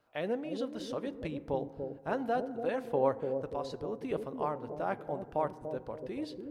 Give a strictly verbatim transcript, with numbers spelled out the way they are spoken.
enemies of the Soviet people, and that, therefore, the possibility of an armed attack on the part of the deportees